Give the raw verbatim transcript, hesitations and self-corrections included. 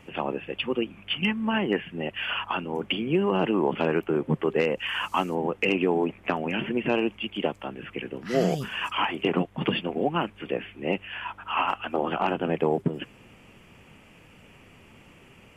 さんはですね、ちょうどいちねんまえですね、あのリニューアルをされるということで、あの営業を一旦お休みされる時期だったんですけれども、はい、はい、で今年のごがつですね、ああの改めてオープン